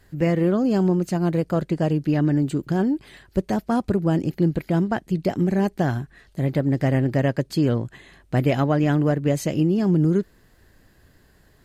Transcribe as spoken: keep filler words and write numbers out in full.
Beryl yang memecahkan rekor di Karibia menunjukkan betapa perubahan iklim berdampak tidak merata terhadap negara-negara kecil. Badai awal yang luar biasa ini yang menurut